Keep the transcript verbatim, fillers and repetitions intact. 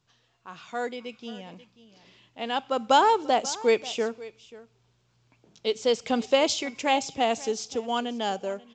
I heard it again. And up above that scripture, it says, confess your trespasses to one another